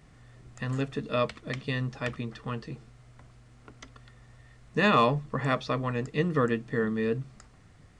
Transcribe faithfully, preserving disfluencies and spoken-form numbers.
and lift it up, again typing twenty. Now, perhaps I want an inverted pyramid,